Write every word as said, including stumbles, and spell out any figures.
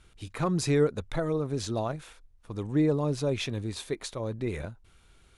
He comes here at the peril of his life for the realization of his fixed idea,